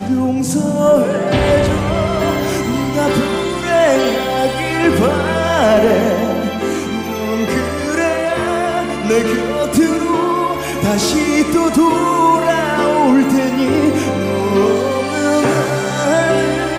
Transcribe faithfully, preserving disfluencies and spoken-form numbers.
용서해줘 네가 불행하길 바래 넌 그래야 내 곁으로 다시 또 돌아올 테니